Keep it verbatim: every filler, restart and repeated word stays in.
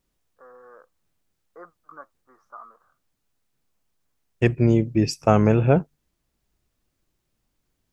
آه، ابنك بيستعملها. ابني بيستعملها.